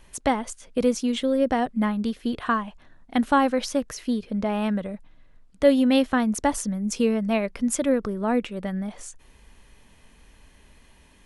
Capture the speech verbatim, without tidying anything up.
At its best, it is usually about ninety feet high and five or six feet in diameter, though you may find specimens here and there considerably larger than this.